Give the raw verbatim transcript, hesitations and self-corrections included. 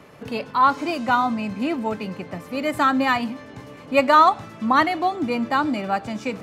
के आखिरी गांव में भी वोटिंग की तस्वीरें सामने आई हैं। यह गांव मानेबोंग देंताम निर्वाचन क्षेत्र